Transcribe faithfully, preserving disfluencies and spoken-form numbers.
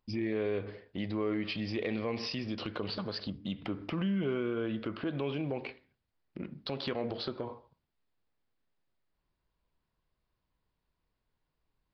Et, euh, il doit utiliser N vingt-six, des trucs comme ça, parce qu'il il peut plus, euh, il peut plus être dans une banque tant qu'il rembourse pas.